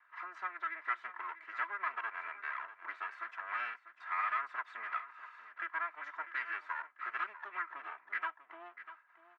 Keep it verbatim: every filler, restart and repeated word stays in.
환상적인 결승골로 기적을 만들어냈는데요. 우리 선수 정말 자랑스럽습니다. 피파는 공식 홈페이지에서 그들은 꿈을 꾸고 믿었고